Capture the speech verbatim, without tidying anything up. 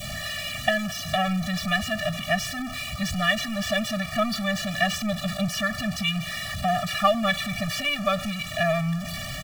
And um, this method at the estim is nice in the sense that it comes with an estimate of uncertainty uh, of how much we can say about the um,